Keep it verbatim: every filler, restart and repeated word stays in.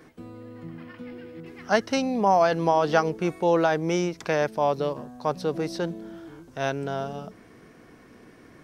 I think more and more young people like me care for the conservation, and uh,